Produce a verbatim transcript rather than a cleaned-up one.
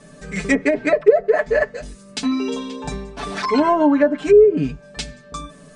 Oh, we got the key!